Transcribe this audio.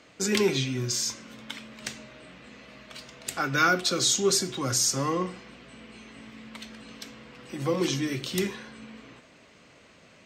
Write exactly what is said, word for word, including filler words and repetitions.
As energias. Adapte a sua situação. E vamos ver aqui